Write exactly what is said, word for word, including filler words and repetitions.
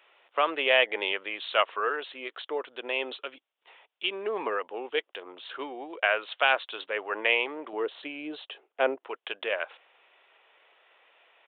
From the agony of these sufferers he extorted the names of innumerable victims, who, as fast as they were named, were seized and put to death.